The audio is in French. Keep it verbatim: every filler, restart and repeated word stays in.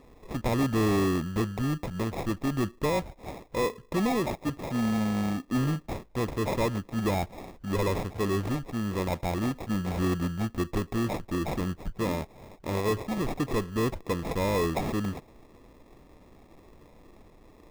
tu parlais de, de doute, d'anxiété, de peur. Euh, comment est-ce que tu luttes contre ça? Du coup, il y a, il y a la sociologie, tu nous en as parlé, tu disais le doute, le T P, c'était un petit peu un, un refus. Est-ce que tu as d'autres comme ça, euh, solutions?